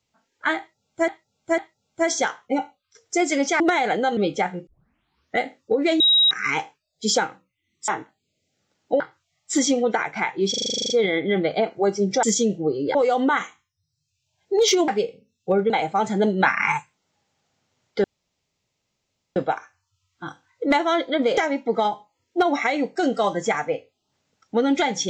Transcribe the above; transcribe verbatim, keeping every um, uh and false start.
哎，他他他想，哎呀，在这个价卖了，那美价飞，哎，我愿意买，就想算了。我次新股打开，有些人认为，哎，我已经赚次新股一样，我要卖。你是有别，我是买房才能买，对对吧？啊，买房认为价位不高，那我还有更高的价位，我能赚钱。